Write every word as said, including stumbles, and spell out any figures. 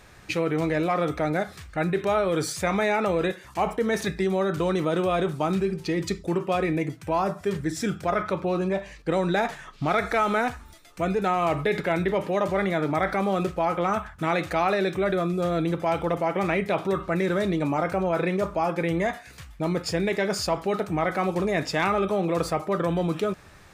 கிஷோர் இவங்க எல்லாரும் இருக்காங்க. கண்டிப்பாக ஒரு செமையான ஒரு ஆப்டிமைஸ்ட் டீமோட டோனி வருவார், வந்து ஜெயிச்சு கொடுப்பாரு. இன்றைக்கி பார்த்து விசில் பறக்க போகுதுங்க கிரவுண்டில். மறக்காமல் வந்து நான் அப்டேட் கண்டிப்பாக போட போகிறேன், நீங்கள் அதை மறக்காமல் வந்து பார்க்கலாம். நாளைக்கு காலையிலக்குள்ளாடி வந்து நீங்கள் பார்க்க கூட பார்க்கலாம். நைட்டு அப்லோட் பண்ணிடுவேன். நீங்கள் மறக்காமல் வர்றீங்க, பார்க்குறீங்க. நம்ம சென்னைக்காக சப்போர்ட்டுக்கு மறக்காமல் கொடுங்க. என் சேனலுக்கும் உங்களோட சப்போர்ட் ரொம்ப முக்கியம்.